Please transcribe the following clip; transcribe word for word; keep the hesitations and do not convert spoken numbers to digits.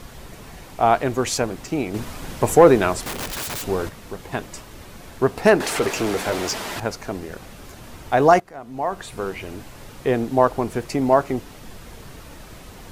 Uh, in verse seventeen, before the announcement, word repent. Repent, for the kingdom of heaven has, has come near. I like uh, Mark's version in Mark one fifteen. Mark